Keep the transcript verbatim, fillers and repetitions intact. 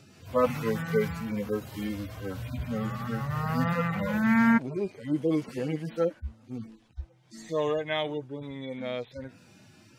Cloudflare State University for teaching Have you done this journey before? So right now we're bringing in uh, Santa